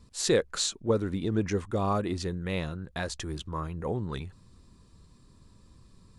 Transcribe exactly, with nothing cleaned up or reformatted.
six. Whether the image of God is in man as to his mind only.